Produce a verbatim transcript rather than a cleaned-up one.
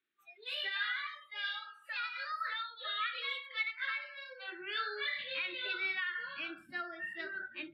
So, so, so, Mommy's gonna cut the roof and put it on, and so it's so, and